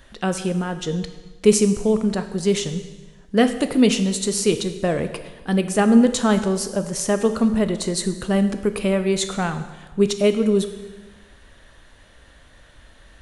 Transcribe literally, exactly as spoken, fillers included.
as he imagined, this important acquisition, left the commissioners to sit at Berwick and examine the titles of the several competitors who claimed the precarious crown, which Edward was